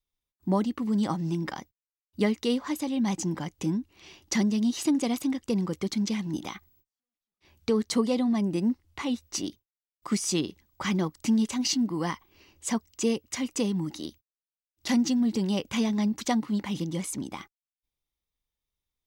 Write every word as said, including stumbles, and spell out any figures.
머리 부분이 없는 것, 열 개의 화살을 맞은 것 등 전쟁의 희생자라 생각되는 것도 존재합니다. 또 조개로 만든 팔찌, 구슬, 관옥 등의 장신구와 석재, 철제의 무기, 견직물 등의 다양한 부장품이 발견되었습니다.